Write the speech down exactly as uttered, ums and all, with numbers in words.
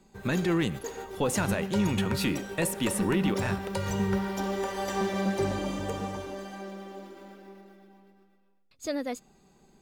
Mandarin 或下载应用程序 S B S Radio App。现在在。